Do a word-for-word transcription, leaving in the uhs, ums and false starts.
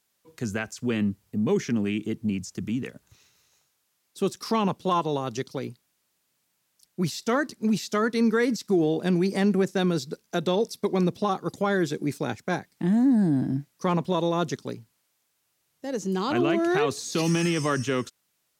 because that's when emotionally it needs to be there. So it's chronoplodologically. We start we start in grade school and we end with them as d- adults, but when the plot requires it, we flash back. Ah. Chronoplodologically. That is not I a like word. How so many of our jokes